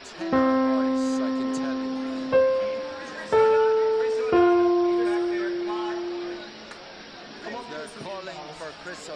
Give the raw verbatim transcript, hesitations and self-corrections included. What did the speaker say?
They're calling for Chris